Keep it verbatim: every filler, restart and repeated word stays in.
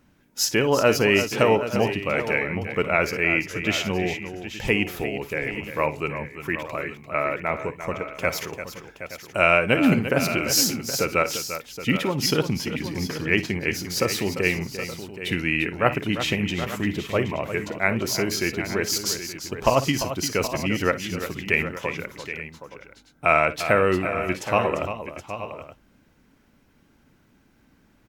Still as a co-op multiplayer game, but as a traditional paid-for game rather than free-to-play, uh, now called Project Kestrel. Uh, note to investors said that due to uncertainties in creating a successful game to the rapidly changing free-to-play market and associated risks, the parties have discussed a new direction for the game project. Uh, Terro Vitala